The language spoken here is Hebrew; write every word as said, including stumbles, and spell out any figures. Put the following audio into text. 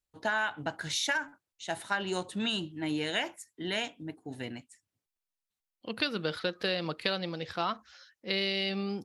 אותה בקשה שהפכה להיות מניירת למקוונת. אוקיי, זה בהחלט מקל, אני מניחה.